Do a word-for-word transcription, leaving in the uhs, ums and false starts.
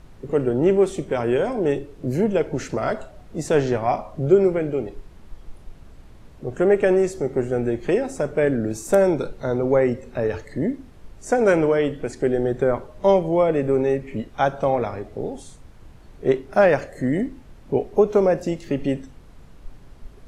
le code de niveau supérieur, mais vu de la couche Mac, il s'agira de nouvelles données. Donc le mécanisme que je viens d'écrire s'appelle le send and wait A R Q. Send and wait parce que l'émetteur envoie les données puis attend la réponse. Et A R Q pour automatic repeat